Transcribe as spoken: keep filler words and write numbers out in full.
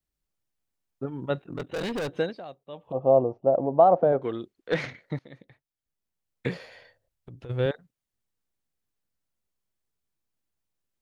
ما ت- ما تسألنيش ما تسألنيش على الطبخ خالص، لا بعرف اكل. انت فاهم.